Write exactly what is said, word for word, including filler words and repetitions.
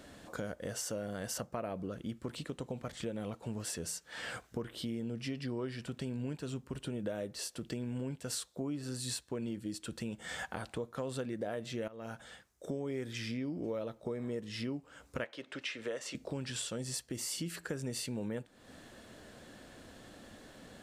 essa, essa parábola. E por que que eu tô compartilhando ela com vocês? Porque no dia de hoje tu tem muitas oportunidades, tu tem muitas coisas disponíveis, tu tem a tua causalidade, ela coergiu ou ela coemergiu para que tu tivesse condições específicas nesse momento